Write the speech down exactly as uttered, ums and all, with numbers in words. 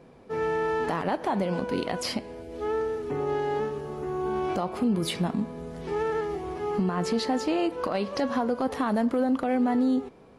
তারা তাদের মতোই আছে। তখন বুঝলাম মাঝে সাঝে কয়েকটা ভালো কথা আদান প্রদান করার মানে